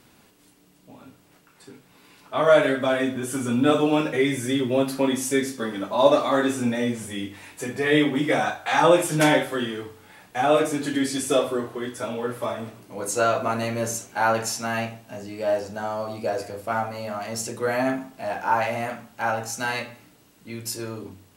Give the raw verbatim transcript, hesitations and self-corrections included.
One, two. All right, everybody, this is another one, A Z one twenty-six, bringing all the artists in A Z. Today, we got Alex Knight for you. Alex, introduce yourself real quick. Tell them where to find you. What's up? My name is Alex Knight. As you guys know, you guys can find me on Instagram at I am Alex Knight, YouTube,